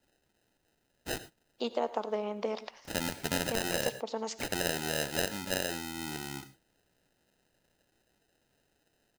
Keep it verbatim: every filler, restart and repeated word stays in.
y tratar de venderlas. Tienen que ser personas que